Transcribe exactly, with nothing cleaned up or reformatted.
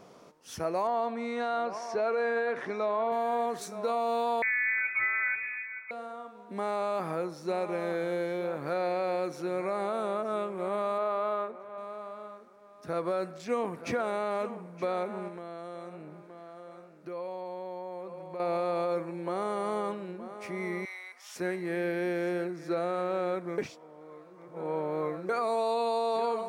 سلامی از سر اخلاص دارم، محضر حضرت توجه کرد بر من، داد بر من کیسه زر.